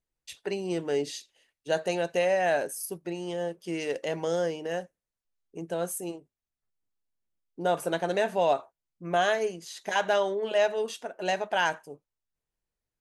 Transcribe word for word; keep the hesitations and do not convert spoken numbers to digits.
primas, já tenho até sobrinha que é mãe, né? Então, assim, não, precisa ir na casa da minha avó. Mas cada um leva, os, pra- leva prato.